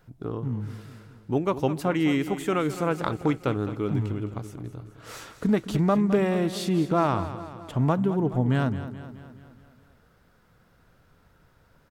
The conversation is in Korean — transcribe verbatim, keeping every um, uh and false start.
어, 음. 뭔가 검찰이 속 시원하게 수사하지 않고 있다는 그런 느낌을 음. 좀 받습니다. 근데 김만배 씨가 전반적으로 보면